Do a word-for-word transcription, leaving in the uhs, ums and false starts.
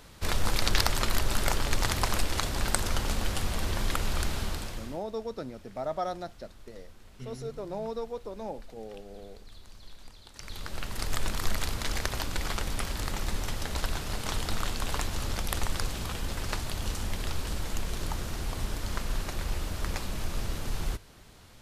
ノードごとによってバラバラになっちゃって、そうするとノードごとのこう